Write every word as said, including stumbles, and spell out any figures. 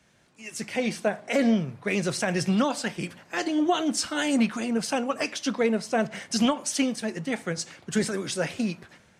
It's a case that n grains of sand is not a heap. Adding one tiny grain of sand, one extra grain of sand, does not seem to make the difference between something which is a heap